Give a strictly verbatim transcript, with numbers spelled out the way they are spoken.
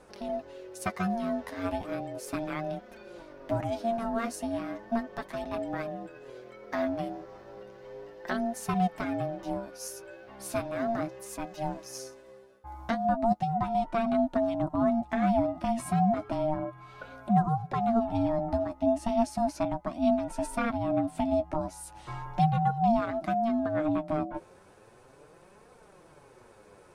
sa kanyang kaharian sa langit. Purihin nawa siya magpakailanman. Amen. Ang salita ng Diyos. Salamat sa Diyos. Ang mabuting balita ng Panginoon ayon kay San Mateo. Noong panahong iyon, dumating si Jesus sa lupain ng Cesarea ng Filipos. Tinanong niya ang kanyang mga alagad,